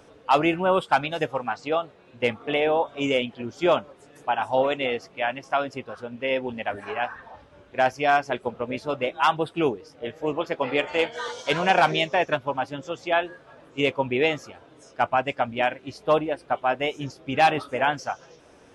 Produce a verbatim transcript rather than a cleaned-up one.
abrir nuevos caminos de formación, de empleo y de inclusión para jóvenes que han estado en situación de vulnerabilidad. Gracias al compromiso de ambos clubes, el fútbol se convierte en una herramienta de transformación social y de convivencia, capaz de cambiar historias, capaz de inspirar esperanza,